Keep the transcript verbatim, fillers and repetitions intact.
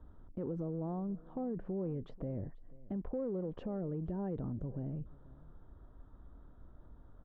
It was a long, hard voyage there, and poor little Charlie died on the way.